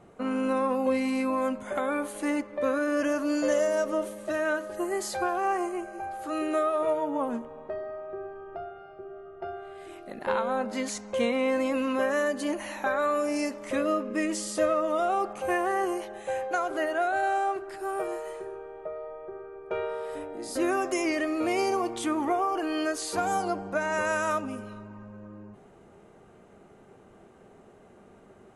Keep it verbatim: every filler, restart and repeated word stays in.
No, we weren't perfect, but I've never felt this way for no one. And I just can't imagine how you could be so okay now that I'm gone. 'Cause you didn't mean what you wrote in the song about me.